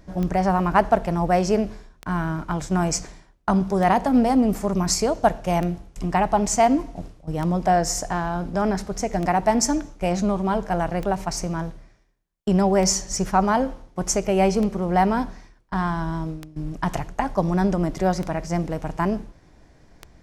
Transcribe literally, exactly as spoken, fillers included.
compresa d'amagat perquè no ho vegin els nois. Empoderar també amb informació perquè encara pensem, o hi ha moltes dones potser que encara pensen que és normal que la regla faci mal. I no ho és. Si fa mal, pot ser que hi hagi un problema a tractar, com una endometriosi, per exemple. I per tant,